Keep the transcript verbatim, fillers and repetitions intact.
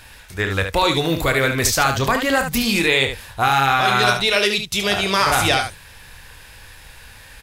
Del... Poi comunque arriva il messaggio, vagliela a dire a... vagliela a dire alle vittime ah, di mafia. Bravo.